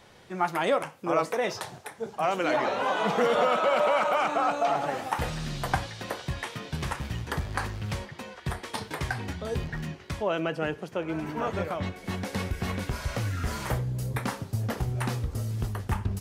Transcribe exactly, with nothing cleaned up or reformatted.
El más mayor de ahora, los tres. Ahora me la quito. Joder, macho, me habéis puesto aquí un... No,